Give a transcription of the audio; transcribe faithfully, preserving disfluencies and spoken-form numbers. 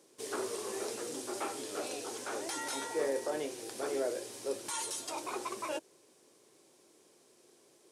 Okay, bunny, bunny rabbit, look.